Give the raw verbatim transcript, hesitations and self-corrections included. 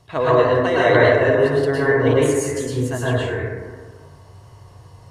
Poet and playwright lived during the late sixteenth century.